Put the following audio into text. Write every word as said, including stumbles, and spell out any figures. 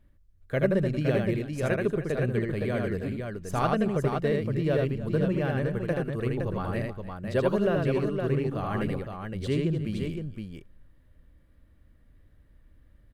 கடந்த நிதியாண்டில் சரக்கு பெட்டகங்கள் கையாளுதலில் சாதனை படைத்த இந்தியாவின் முதன்மையான பெட்டக துறைமுகமான ஜவஹர்லால் நேரு துறைமுக ஆணையம் ஜே என் பி ஏ